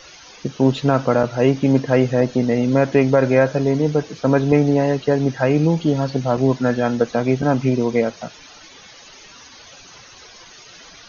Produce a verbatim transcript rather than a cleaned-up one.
फिर पूछना पड़ा भाई कि मिठाई है कि नहीं। मैं तो एक बार गया था लेने, बट समझ में ही नहीं आया कि यार मिठाई लूं कि यहाँ से भागूं अपना जान बचा के, इतना भीड़ हो गया था।